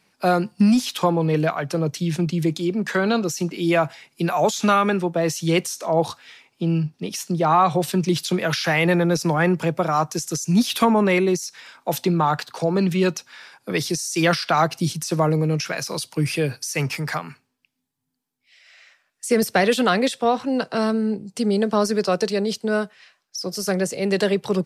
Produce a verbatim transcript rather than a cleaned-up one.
äh, nicht hormonelle Alternativen, die wir geben können. Das sind eher in Ausnahmen, wobei es jetzt auch im nächsten Jahr hoffentlich zum Erscheinen eines neuen Präparates, das nicht hormonell ist, auf den Markt kommen wird, welches sehr stark die Hitzewallungen und Schweißausbrüche senken kann. Sie haben es beide schon angesprochen. Die Menopause bedeutet ja nicht nur sozusagen das Ende der Reproduktion,